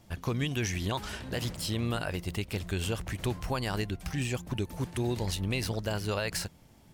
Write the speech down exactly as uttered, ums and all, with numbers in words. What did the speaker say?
La commune de Juillan, la victime avait été quelques heures plus tôt poignardée de plusieurs coups de couteau dans une maison d'Azerex.